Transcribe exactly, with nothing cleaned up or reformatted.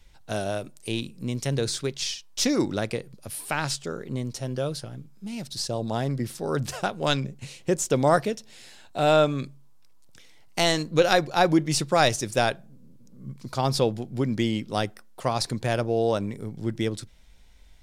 uh, a Nintendo Switch two, like a, a faster Nintendo. So I may have to sell mine before that one hits the market. Um, and but I I would be surprised if that console w- wouldn't be like cross compatible and would be able to